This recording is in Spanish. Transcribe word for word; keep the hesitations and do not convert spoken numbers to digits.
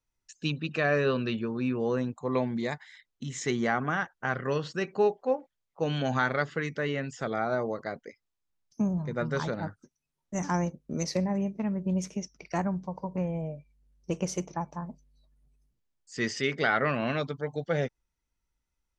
típica de donde yo vivo, en Colombia, y se llama arroz de coco con mojarra frita y ensalada de aguacate. ¿Qué No, tal te vaya. suena? A ver, me suena bien, pero me tienes que explicar un poco qué- de qué se trata. Sí, sí, claro, no, no te preocupes.